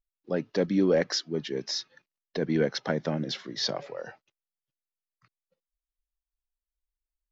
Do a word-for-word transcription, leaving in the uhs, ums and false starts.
Like W X widgets, W X Python is free software.